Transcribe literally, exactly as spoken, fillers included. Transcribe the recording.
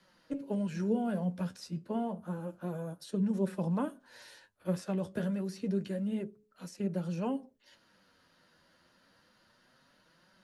En jouant et en participant à, à ce nouveau format, euh, ça leur permet aussi de gagner assez d'argent